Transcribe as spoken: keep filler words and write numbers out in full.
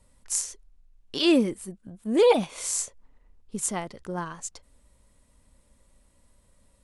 "What is this?" he said at last.